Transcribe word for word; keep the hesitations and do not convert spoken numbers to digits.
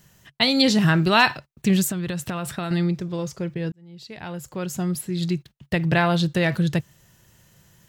ani nie, že hanbila, tým, že som vyrastala s chalanmi, mi to bolo skôr prirodzenejšie, ale skôr som si vždy tak brala, že to je akože tak